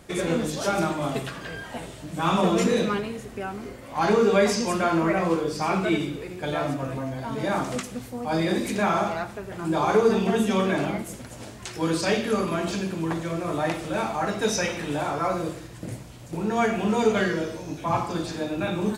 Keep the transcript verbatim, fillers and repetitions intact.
நம்ம நாம வந்து அறுபது வயசு கொண்டாடின ஒரு சாந்தி கல்யாணம் பண்றாங்க இல்லையா? அது எதுக்குன்னா அந்த அறுபது முடிஞ்ச உடனே ஒரு சைக்கிள் ஒரு மனுஷனுக்கு முடிஞ்ச உடனே லைஃப்ல அடுத்த சைக்கிள்ல, அதாவது முன்னோர் முன்னோர்கள் பார்த்து வச்சது என்னன்னா